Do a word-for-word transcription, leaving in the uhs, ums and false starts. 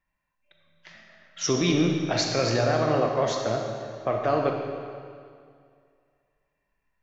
Sovint es traslladaven a la costa per tal de